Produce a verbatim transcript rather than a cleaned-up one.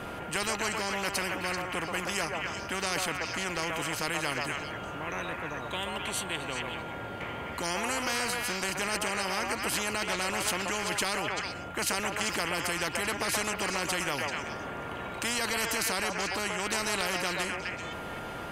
ਜਦੋਂ ਕੋਈ ਕੌਮ ਨੱਚਣ ਵੱਲ ਤੁਰ ਪੈਂਦੀ ਆ ਤੇ ਉਹਦਾ ਅਸਰ ਕੀ ਹੁੰਦਾ ਉਹ ਤੁਸੀਂ ਸਾਰੇ ਜਾਣਦੇ ਹੋ। ਕੌਮ ਨੂੰ ਕੀ ਸੰਦੇਸ਼ ਦਿਓਗੇ? ਕੌਮ ਨੂੰ ਮੈਂ ਸੰਦੇਸ਼ ਦੇਣਾ ਚਾਹੁੰਦਾ ਵਾਂ ਕਿ ਤੁਸੀਂ ਇਹਨਾਂ ਗੱਲਾਂ ਨੂੰ ਸਮਝੋ, ਵਿਚਾਰੋ ਕਿ ਸਾਨੂੰ ਕੀ ਕਰਨਾ ਚਾਹੀਦਾ, ਕਿਹੜੇ ਪਾਸੇ ਨੂੰ ਤੁਰਨਾ ਚਾਹੀਦਾ ਵਾ। ਕੀ ਅਗਰ ਇੱਥੇ ਸਾਰੇ ਬੁੱਤ ਯੋਧਿਆਂ ਦੇ ਲਾਏ ਜਾਂਦੇ